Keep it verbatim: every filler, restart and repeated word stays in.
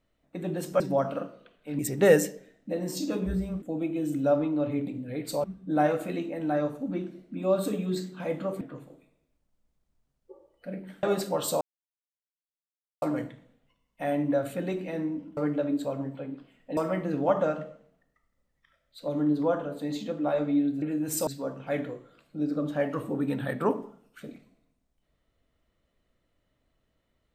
If it disperses water, in case it is, then instead of using phobic is loving or hating, right? So lyophilic and lyophobic, we also use hydrophobic. Correct? Lyo is for solvent, and uh, philic and loving solvent. And solvent is water. Solvent is water. So instead of lyo, we use this, this word hydro. So this becomes hydrophobic and hydrophilic.